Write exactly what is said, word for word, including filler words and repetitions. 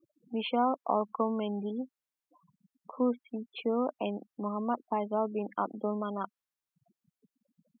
Michael Olcomendy, Khoo Swee Chiow and Muhammad Faisal bin Abdul Manap.